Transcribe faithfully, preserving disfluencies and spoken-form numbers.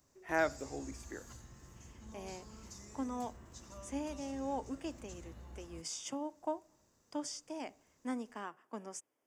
have the Holy Spirit. えー、この聖霊を受けているっていう証拠として何かこの